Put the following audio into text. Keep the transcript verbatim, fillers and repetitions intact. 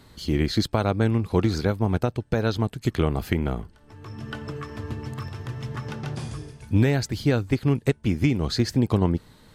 Χειρήσεις παραμένουν χωρίς ρεύμα μετά το πέρασμα του κυκλώνα Αφίνα. Νέα στοιχεία δείχνουν επιδείνωση στην οικονομική